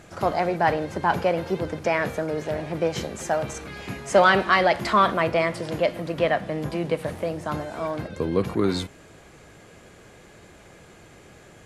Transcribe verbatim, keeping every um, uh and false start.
It's called Everybody, and it's about getting people to dance and lose their inhibitions. So it's, so I'm, I like taunt my dancers and get them to get up and do different things on their own. The look was